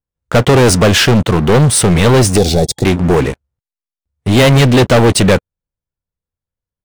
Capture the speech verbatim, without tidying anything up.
которая с большим трудом сумела сдержать крик боли. «Я не для того тебя